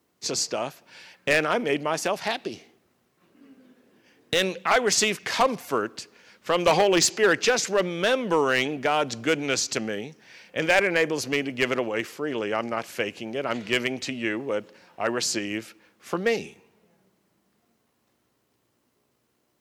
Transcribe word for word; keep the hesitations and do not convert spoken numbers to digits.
of stuff, and I made myself happy. And I received comfort from the Holy Spirit just remembering God's goodness to me, and that enables me to give it away freely. I'm not faking it. I'm giving to you what I receive from me.